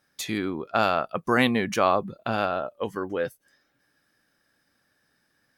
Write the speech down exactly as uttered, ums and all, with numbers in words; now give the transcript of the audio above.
to uh, a brand new job uh, over with.